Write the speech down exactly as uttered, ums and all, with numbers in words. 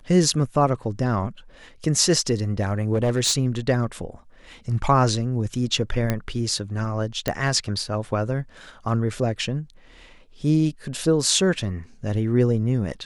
His methodical doubt consisted in doubting whatever seemed doubtful, in pausing with each apparent piece of knowledge to ask himself whether, on reflection, he could feel certain that he really knew it.